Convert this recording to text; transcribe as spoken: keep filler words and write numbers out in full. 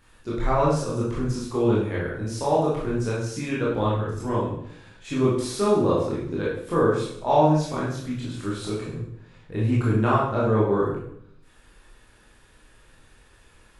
the palace of the Princess Goldenhair, and saw the princess seated upon her throne. She looked so lovely that at first all his fine speeches forsook him, and he could not utter a word.